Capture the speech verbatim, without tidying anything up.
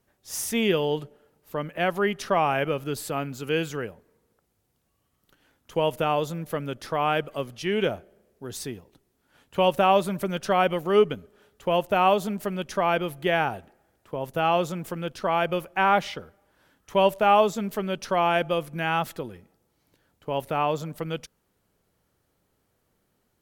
sealed from every tribe of the sons of Israel. twelve thousand from the tribe of Judah were sealed. twelve thousand from the tribe of Reuben. twelve thousand from the tribe of Gad. twelve thousand from the tribe of Asher. twelve thousand from the tribe of Naphtali. twelve thousand from the